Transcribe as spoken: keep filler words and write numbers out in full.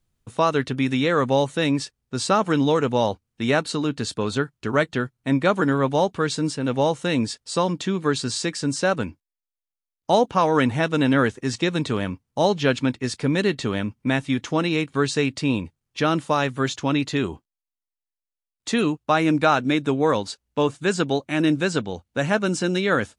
the Father to be the heir of all things, the sovereign Lord of all, the absolute disposer, director, and governor of all persons and of all things. Psalm two verses six and seven. All power in heaven and earth is given to him, all judgment is committed to him. Matthew twenty-eight verse eighteen, John five verse twenty-two. two. By him God made the worlds, both visible and invisible, the heavens and the earth,